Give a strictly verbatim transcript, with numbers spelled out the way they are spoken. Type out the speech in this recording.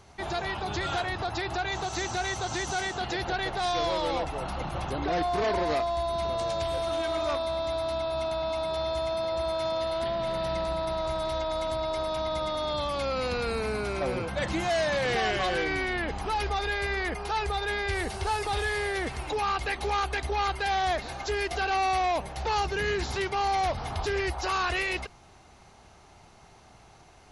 Chicharito, Chicharito, Chicharito, Chicharito, Chicharito, Chicharito. Ya no hay prórroga. ¿De quién? ¡Del Madrid! ¡Del Madrid! ¡Del Madrid! ¡Cuate, cuate, cuate! ¡Chicharo! ¡Padrísimo! ¡Chicharito!